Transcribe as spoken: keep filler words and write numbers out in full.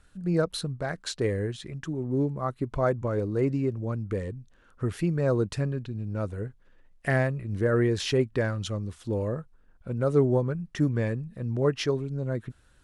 me up some back stairs into a room occupied by a lady in one bed, her female attendant in another, and, in various shakedowns on the floor, another woman, two men, and more children than I could